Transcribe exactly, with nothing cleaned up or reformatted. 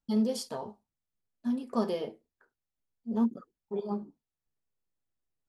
変でした？何かで、なんか、これは、